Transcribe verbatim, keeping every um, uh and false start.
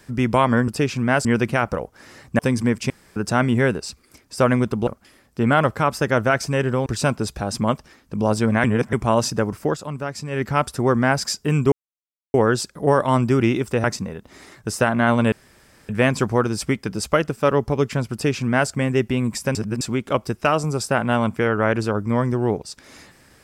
B bomber notation mass near the Capitol. Now things may have changed by the time you hear this. Starting with de Blasio. The amount of cops that got vaccinated only percent this past month. De Blasio enacted a new policy that would force unvaccinated cops to wear masks indoors or on duty if they're vaccinated. The Staten Island Advance reported this week that despite the federal public transportation mask mandate being extended this week, up to thousands of Staten Island ferry riders are ignoring the rules.